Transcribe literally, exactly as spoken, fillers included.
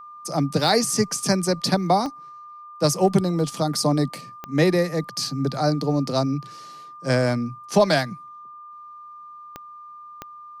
am dreißigsten September das Opening mit Frank Sonic, Mayday Act mit allem drum und dran. Ähm, vormerken.